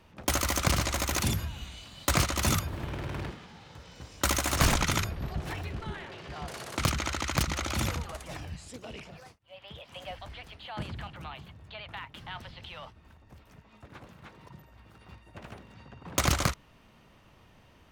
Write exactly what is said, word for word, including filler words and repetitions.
Objective Charlie is compromised. Get it back. Alpha secure.